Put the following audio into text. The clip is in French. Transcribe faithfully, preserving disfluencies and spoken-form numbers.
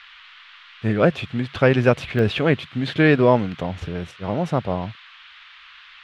Et ouais, tu te mus- travailles les articulations et tu te muscles les doigts en même temps. C'est c'est vraiment sympa, hein.